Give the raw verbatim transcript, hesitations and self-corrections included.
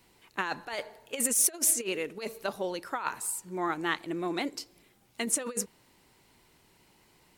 uh, but is associated with the Holy Cross. More on that in a moment. And so is